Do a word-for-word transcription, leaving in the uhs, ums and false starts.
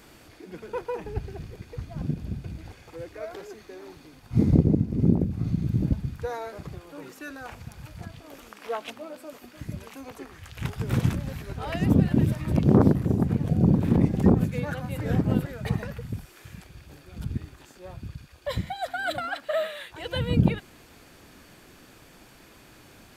Por acá cosita, ven. Ya, no, Gisela. Ya, compóngala sola. Ay, espérate, espérate. Porque yo también tengo arriba. Yo también quiero.